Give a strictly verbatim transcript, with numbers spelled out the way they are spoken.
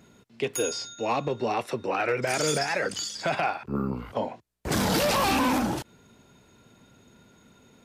Get this. Blah, blah, blah, for bladder, batter, batter. Haha. Oh.